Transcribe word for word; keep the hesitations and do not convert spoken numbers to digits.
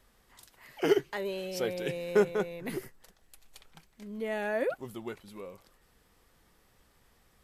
I mean... Safety. No. With the whip as well.